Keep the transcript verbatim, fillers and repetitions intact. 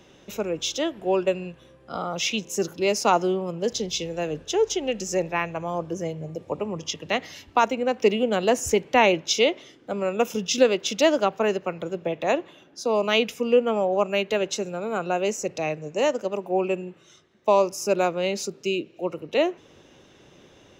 Wafer வச்சுட்டு golden sheets இருக்கு இல்லையா, ஸோ அதுவும் வந்து சின்ன சின்னதாக வச்சு சின்ன டிசைன் ரேண்டமாக ஒரு டிசைன் வந்து போட்டு முடிச்சுக்கிட்டேன். பார்த்திங்கன்னா தெரியும் நல்லா செட் ஆகிடுச்சு. நம்ம நல்லா ஃப்ரிட்ஜில் வச்சுட்டு அதுக்கப்புறம் இது பண்ணுறது பெட்டர். ஸோ நைட் ஃபுல்லு நம்ம ஓவர் நைட்டாக வச்சதுனால நல்லாவே செட் ஆகிருந்தது. அதுக்கப்புறம் கோல்டன் பால்ஸ் எல்லாமே சுற்றி போட்டுக்கிட்டு